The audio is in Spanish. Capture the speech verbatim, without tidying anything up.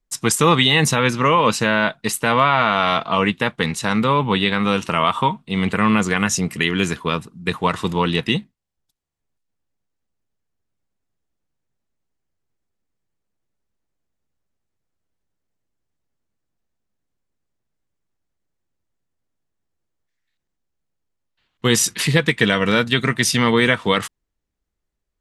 Pues todo bien, ¿sabes, bro? O sea, estaba ahorita pensando, voy llegando del trabajo y me entraron unas ganas increíbles de jugar, de jugar fútbol. ¿Y a ti? Pues fíjate que la verdad yo creo que sí me voy a ir a jugar